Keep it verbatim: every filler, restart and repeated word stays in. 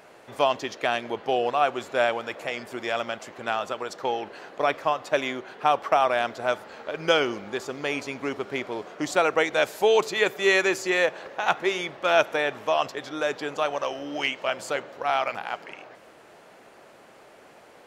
Vantage Gang were born. I was there when they came through the Elementary Canal, is that what it's called? But I can't tell you how proud I am to have known this amazing group of people who celebrate their fortieth year this year. Happy birthday, Advantage legends. I want to weep. I'm so proud and happy.